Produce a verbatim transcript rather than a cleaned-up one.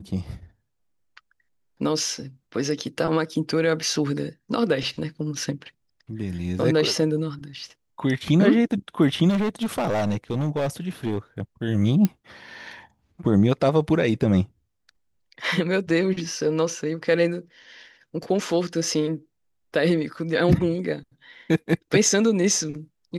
Aqui. Nossa, pois aqui tá uma quintura absurda. Nordeste, né? Como sempre. Beleza. É, Nordeste cu- sendo Nordeste. curtindo é o Hum? jeito, curtindo é o jeito de falar, né? Que eu não gosto de frio, cara. Por mim, por mim eu tava por aí também. Meu Deus do céu, nossa, eu querendo um conforto assim, térmico de algum lugar. Pensando nisso,